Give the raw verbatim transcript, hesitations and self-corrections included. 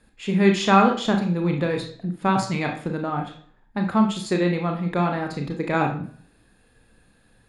She heard Charlotte shutting the windows and fastening up for the night, unconscious of anyone had gone out into the garden.